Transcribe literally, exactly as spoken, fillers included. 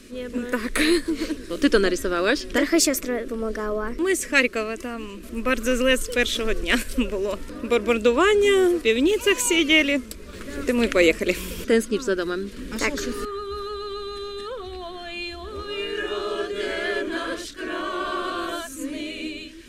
Tak. Ty to narysowałaś? Trochę siostra pomagała. Ми з Харкова, там bardzo зле з першого дня було. Бомбардування, в півницях сиділи, і ми поїхали. Tęsknisz za domem? Tak.